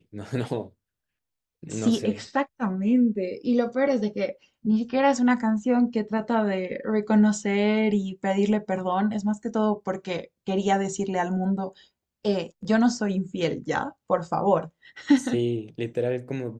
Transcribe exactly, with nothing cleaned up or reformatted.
No, no, no Sí, sé. exactamente. Y lo peor es de que ni siquiera es una canción que trata de reconocer y pedirle perdón, es más que todo porque quería decirle al mundo, eh, yo no soy infiel, ¿ya? Por favor. Sí, literal como